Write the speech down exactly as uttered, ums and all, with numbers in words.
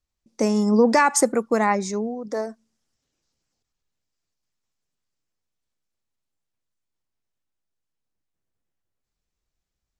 Tem lugar para você procurar ajuda.